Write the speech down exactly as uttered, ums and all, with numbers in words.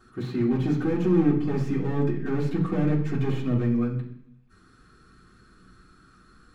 which has gradually replaced the old aristocratic tradition of England.